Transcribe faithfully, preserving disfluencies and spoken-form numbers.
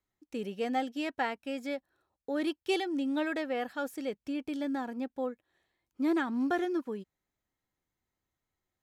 തിരികെ നൽകിയ പാക്കേജ് ഒരിക്കലും നിങ്ങളുടെ വെയർഹൗസിൽ എത്തിയിട്ടില്ലെന്ന് അറിഞ്ഞപ്പോൾ ഞാൻ അമ്പരന്നുപോയി.